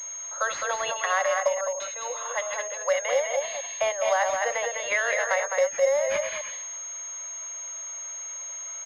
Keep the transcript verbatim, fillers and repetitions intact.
personally added over two hundred women in less than a year in my business.